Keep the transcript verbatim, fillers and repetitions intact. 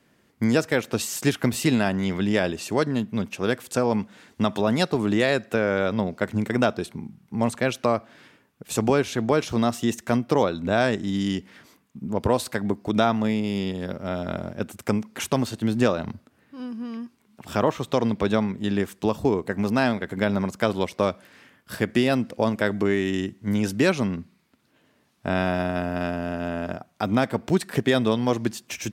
Нельзя сказать, что слишком сильно они влияли. Сегодня ну, человек в целом на планету влияет ну, как никогда. То есть можно сказать, что все больше и больше у нас есть контроль, да, и вопрос, как бы, куда мы, э, этот, что мы с этим сделаем. Mm-hmm. В хорошую сторону пойдем или в плохую. Как мы знаем, как Галя нам рассказывала, что хэппи-энд, он как бы неизбежен, э, однако путь к хэппи-энду, он может быть чуть-чуть